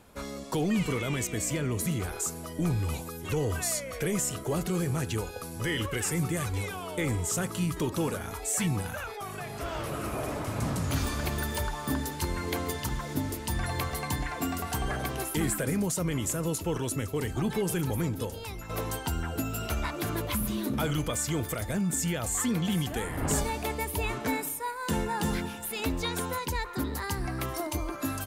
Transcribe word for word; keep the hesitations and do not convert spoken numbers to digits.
Con un programa especial los días uno, dos, tres y cuatro de mayo del presente año en Saki Totora, Sina. Estaremos amenizados por los mejores grupos del momento. Agrupación Fragancia Sin Límites.